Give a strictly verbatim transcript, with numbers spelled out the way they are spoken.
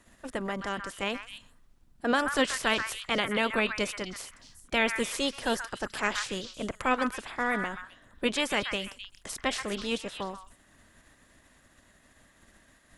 then went on to say, among such sites, and at no great distance, there is the sea coast of Akashi in the province of Harima, which is, I think, especially beautiful.